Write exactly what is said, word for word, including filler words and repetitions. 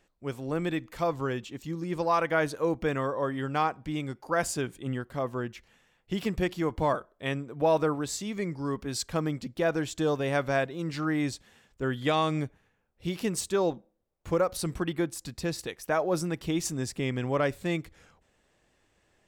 with limited coverage, if you leave a lot of guys open or, or you're not being aggressive in your coverage, he can pick you apart. And while their receiving group is coming together still, they have had injuries, they're young, he can still put up some pretty good statistics. That wasn't the case in this game. And what I think